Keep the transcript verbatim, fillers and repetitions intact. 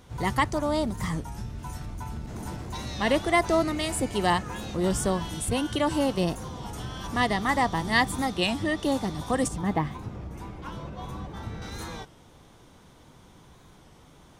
ラカトロへ向かう。マルクラ島の面積はおよそにせんキロへいべい。まだまだバヌアツな原風景が残る島だ。